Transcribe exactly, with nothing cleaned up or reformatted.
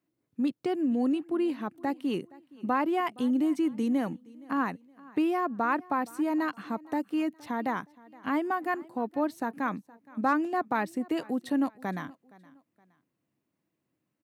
ᱢᱤᱫᱴᱟᱝ ᱢᱚᱱᱤᱯᱩᱨᱤ ᱦᱟᱯᱛᱟᱠᱤᱭᱟᱹ, ᱵᱟᱨᱭᱟ ᱤᱝᱨᱮᱡᱤ ᱫᱤᱱᱟᱹᱢ ᱟᱨ ᱯᱮᱭᱟ ᱵᱟᱨ-ᱯᱟᱹᱨᱥᱤᱭᱟᱱᱟᱜ ᱦᱟᱯᱛᱟᱠᱤᱭᱟᱹ ᱪᱷᱟᱰᱟ ᱟᱭᱢᱟᱜᱟᱱ ᱠᱷᱚᱵᱚᱨ ᱥᱟᱠᱟᱢ ᱵᱟᱝᱞᱟ ᱯᱟᱹᱨᱥᱤᱛᱮ ᱩᱪᱷᱟᱹᱱᱚᱜ ᱠᱟᱱᱟ ᱾